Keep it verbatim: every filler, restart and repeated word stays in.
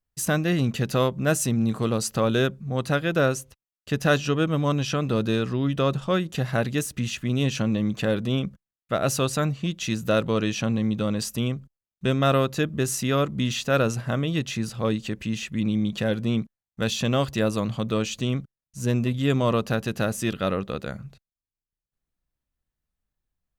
نویسنده این کتاب نسیم نیکولاس طالب معتقد است که تجربه به ما نشان داده رویدادهایی که هرگز پیشبینیشان نمی کردیم و اساساً هیچ چیز درباره‌شان نمی دانستیم به مراتب بسیار بیشتر از همه چیزهایی که پیشبینی می کردیم و شناختی از آنها داشتیم زندگی ما را تحت تأثیر قرار دادند.